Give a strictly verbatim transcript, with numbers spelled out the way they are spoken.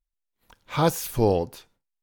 Haßfurt